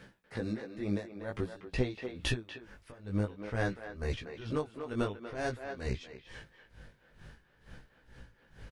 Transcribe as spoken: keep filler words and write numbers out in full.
connecting that representation to fundamental transformation. There's no fundamental transformation